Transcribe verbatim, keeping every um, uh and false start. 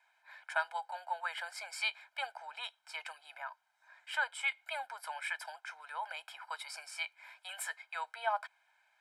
传播公共卫生信息，并鼓励接种疫苗。社区并不总是从主流媒体获取信息，因此有必要